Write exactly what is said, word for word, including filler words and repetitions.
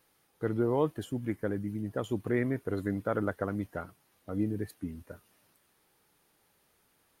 Per due volte supplica le divinità supreme per sventare la calamità, ma viene respinta.